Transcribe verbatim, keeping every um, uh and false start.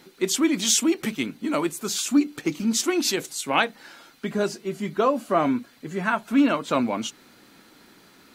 It's really just sweep picking. You know, it's the sweep picking string shifts, right? Because if you go from, if you have three notes on one,